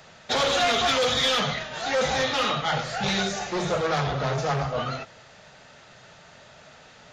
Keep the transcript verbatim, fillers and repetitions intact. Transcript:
Artista esta non l'ha portata.